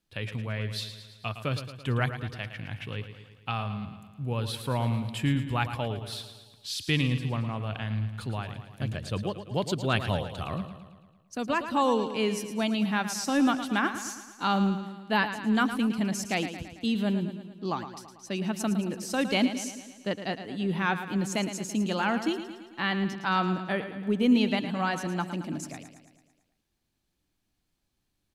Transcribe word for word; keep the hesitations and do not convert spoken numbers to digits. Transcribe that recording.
gravitational waves, uh, first direct detection actually, um, was from two black holes spinning into one another and colliding. Okay, so what, what's a black hole, Tara? So a black hole is when you have so much mass um, that nothing can escape, even light. So you have something that's so dense that uh, you have, in a sense, a singularity, and um, within the event horizon, nothing can escape.